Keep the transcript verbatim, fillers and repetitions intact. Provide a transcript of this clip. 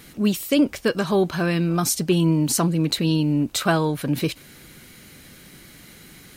We think that the whole poem must have been something between twelve and fifteen.